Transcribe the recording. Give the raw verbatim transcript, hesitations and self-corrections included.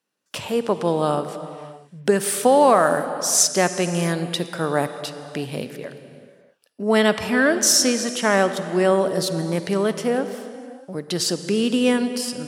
capable of before stepping in to correct behavior. When a parent sees a child's will as manipulative or disobedient and